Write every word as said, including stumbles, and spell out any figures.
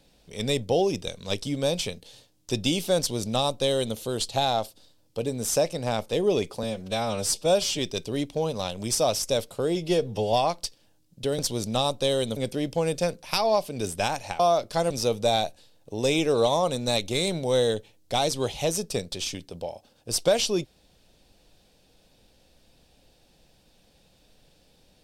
and they bullied them. Like you mentioned, the defense was not there in the first half, but in the second half, they really clamped down, especially at the three-point line. We saw Steph Curry get blocked. Durant was not there in the three-point attempt. How often does that happen? Uh, kind of of that later on in that game where guys were hesitant to shoot the ball, especially